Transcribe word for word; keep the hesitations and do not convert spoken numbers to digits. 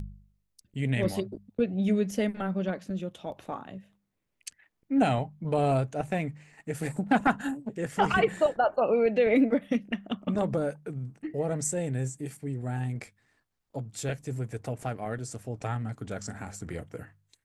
You name well, so one. But you would say Michael Jackson's your top five? No, but I think if we, if we, I thought that's what we were doing right now. No, but what I'm saying is, if we rank objectively the top five artists of all time, Michael Jackson has to be up there.